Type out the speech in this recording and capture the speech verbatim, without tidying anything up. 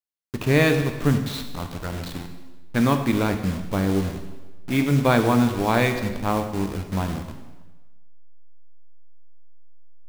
The cares of a prince, answered Ramessu, cannot be lightened by a woman, even by one as wise and powerful as my mother.